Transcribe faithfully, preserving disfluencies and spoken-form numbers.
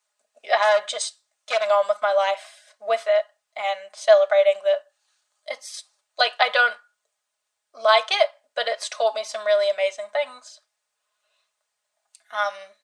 uh, just getting on with my life with it and celebrating that it's, like, I don't like it, but it's taught me some really amazing things. Um,